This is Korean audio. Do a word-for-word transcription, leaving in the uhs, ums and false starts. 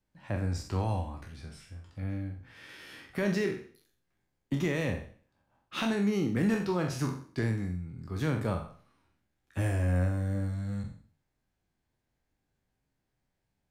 Heaven's Door 들으셨어요. 예. 그러니까 이제 이게 한음이 몇 년 동안 지속되는 거죠. 그러니까 에...